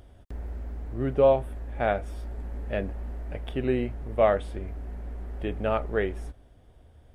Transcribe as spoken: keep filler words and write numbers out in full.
Rudolf Hasse and Achille Varzi did not race.